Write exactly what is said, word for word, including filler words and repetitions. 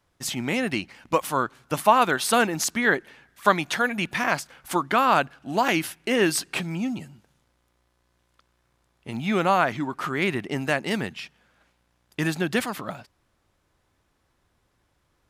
is humanity. But for the Father, Son, and Spirit, from eternity past, for God, life is communion. And you and I, who were created in that image, it is no different for us.